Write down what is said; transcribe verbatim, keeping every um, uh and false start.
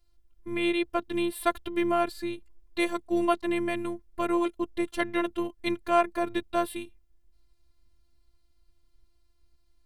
ਮੇਰੀ ਪਤਨੀ ਸਖ਼ਤ ਬਿਮਾਰ ਸੀ ਤੇ ਹਕੂਮਤ ਨੇ ਮੈਨੂੰ ਪੈਰੋਲ ਉੱਤੇ ਛੱਡਣ ਤੋਂ ਇਨਕਾਰ ਕਰ ਦਿੱਤਾ ਸੀ।